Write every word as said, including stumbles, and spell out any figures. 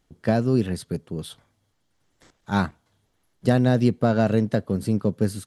educado y respetuoso. A. Ya nadie paga renta con cinco pesos